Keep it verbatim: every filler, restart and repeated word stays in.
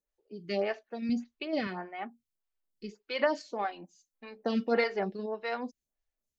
ideias para me inspirar, né. Inspirações. Então, por exemplo, vou ver uns